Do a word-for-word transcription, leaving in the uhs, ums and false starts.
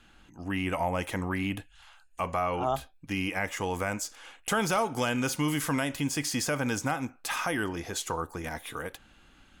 read all I can read about uh-huh. the actual events. Turns out, Glenn, this movie from nineteen sixty-seven is not entirely historically accurate.